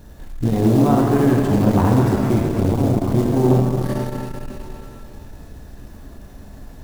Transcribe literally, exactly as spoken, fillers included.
네, 음악을 정말 많이 듣고 있고요. 그리고